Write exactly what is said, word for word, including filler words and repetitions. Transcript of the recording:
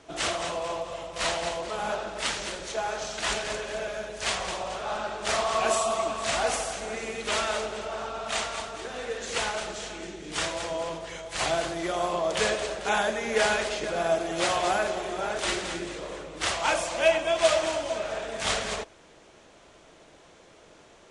علی اکبر یا علی از خیمه برو